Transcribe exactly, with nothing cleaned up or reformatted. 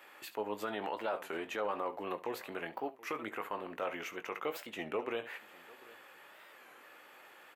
Z powodzeniem od lat działa na ogólnopolskim rynku. Przed mikrofonem Dariusz Wieczorkowski. Dzień dobry.